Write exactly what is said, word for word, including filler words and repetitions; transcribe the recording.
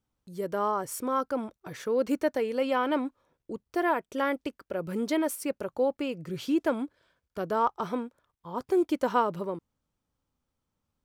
यदा अस्माकम् अशोधिततैलयानम् उत्तर अट्लाण्टिक्प्रभञ्जनस्य प्रकोपे गृहीतं तदा अहम् आतङ्कितः अभवम्।